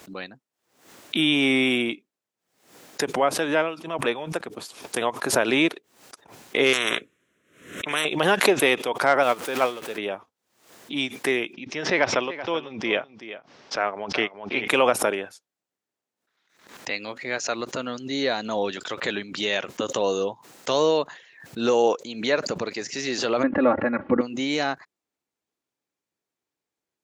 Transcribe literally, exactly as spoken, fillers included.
Buena. Y te puedo hacer ya la última pregunta, que pues tengo que salir. Eh, imagina que te toca ganarte la lotería y te y tienes que gastarlo todo en un día. O sea, como que, ¿en qué lo gastarías? Tengo que gastarlo todo en un día. No, yo creo que lo invierto todo. Todo lo invierto, porque es que si solamente lo vas a tener por un día,